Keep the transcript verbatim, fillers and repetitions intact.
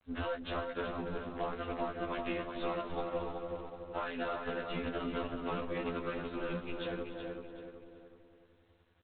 ఆయన తన జీవితంలో మరో వేదికపై అసలు ఇచ్చాడు.